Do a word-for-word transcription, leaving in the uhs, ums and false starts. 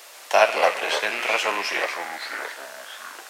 Tar la present resolució.